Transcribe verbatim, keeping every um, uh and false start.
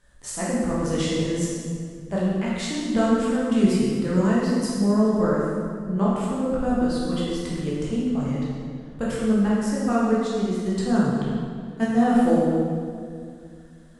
The second proposition is that an action done from duty derives its moral worth not from a purpose which is to be attained by it, but from the maxim by which it is determined, and therefore